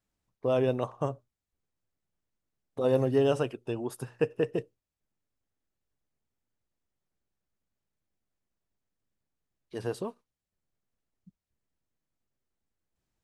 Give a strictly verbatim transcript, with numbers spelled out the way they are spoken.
Todavía no. Todavía no llegas a que te guste. ¿Qué es eso?